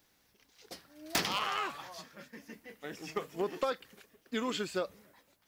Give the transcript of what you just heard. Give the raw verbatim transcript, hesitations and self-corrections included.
Вот так и рушился